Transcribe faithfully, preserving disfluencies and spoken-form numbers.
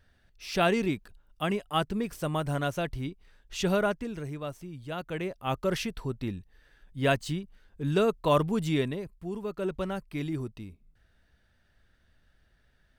शारीरिक आणि आत्मिक समाधानासाठी शहरातील रहिवासी याकडे आकर्षित होतील, याची ल कॉर्बुजिएने पूर्वकल्पना केली होती.